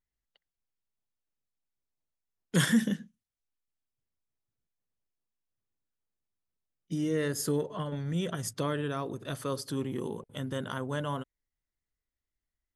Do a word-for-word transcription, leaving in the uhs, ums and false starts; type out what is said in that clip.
Yeah, so um me, I started out with F L Studio and then I went on